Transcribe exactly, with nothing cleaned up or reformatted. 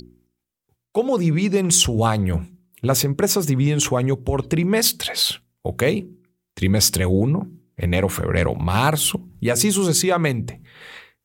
¿Cómo dividen su año? Las empresas dividen su año por trimestres, ¿ok? Trimestre uno, enero, febrero, marzo y así sucesivamente.